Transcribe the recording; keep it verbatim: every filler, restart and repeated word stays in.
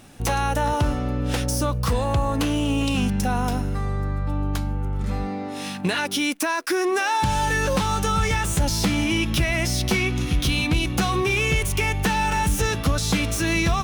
ただそこにいた。泣きたくなるほど優しい景色